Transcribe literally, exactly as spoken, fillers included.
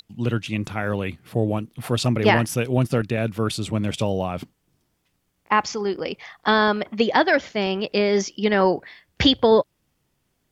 liturgy entirely for one for somebody yeah. once they once they're dead versus when they're still alive. Absolutely. Um, the other thing is, you know, people